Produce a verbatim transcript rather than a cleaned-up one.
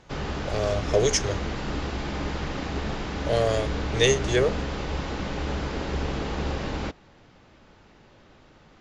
Aa, havuç mu? Aa, ne diyor?